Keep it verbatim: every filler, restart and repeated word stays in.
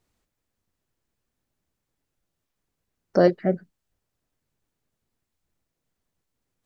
طيب حلو.